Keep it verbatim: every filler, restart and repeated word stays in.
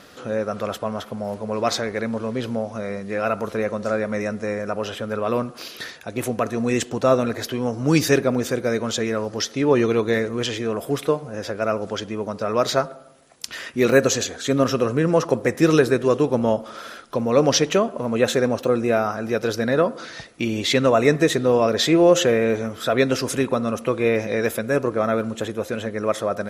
Eh, tanto Las Palmas como, como el Barça, que queremos lo mismo, eh, llegar a portería contraria mediante la posesión del balón. Aquí fue un partido muy disputado en el que estuvimos muy cerca, muy cerca de conseguir algo positivo. Yo creo que hubiese sido lo justo, eh, sacar algo positivo contra el Barça. Y el reto es ese, siendo nosotros mismos, competirles de tú a tú como, como lo hemos hecho, como ya se demostró el día, el día tres de enero, y siendo valientes, siendo agresivos, eh, sabiendo sufrir cuando nos toque eh, defender, porque van a haber muchas situaciones en que el Barça va a tener